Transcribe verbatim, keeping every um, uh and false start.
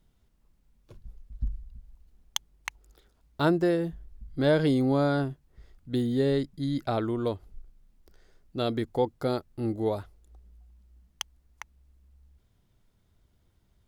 Ande meriwa beye i alulo na bikoka ngwa.